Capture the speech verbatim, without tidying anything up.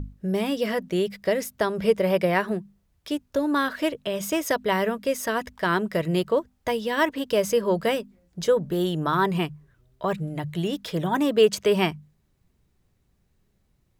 मैं यह देख कर स्तंभित रह गया हूँ कि तुम आख़िर ऐसे सप्लायरों के साथ काम करने को तैयार भी कैसे हो गए जो बेईमान हैं और नकली खिलौने बेचते हैं।